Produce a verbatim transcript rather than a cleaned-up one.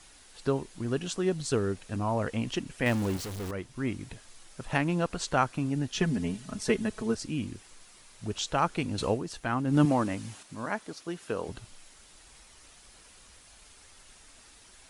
still religiously observed in all our ancient families of the right breed, of hanging up a stocking in the chimney on Saint Nicholas Eve, which stocking is always found in the morning, miraculously filled.